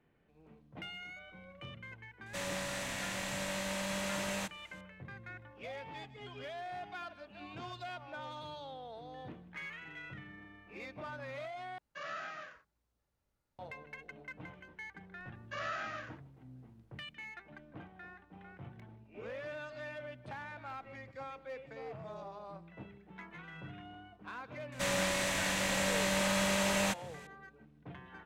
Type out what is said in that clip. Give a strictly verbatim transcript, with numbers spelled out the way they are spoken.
Yeah, did you hear about the news up now? It was a well, every time I pick up a paper, I can